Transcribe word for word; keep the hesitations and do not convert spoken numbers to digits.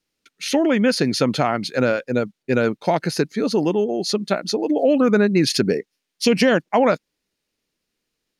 sorely missing sometimes in a in a in a caucus that feels a little sometimes a little older than it needs to be. So, Jared, I want to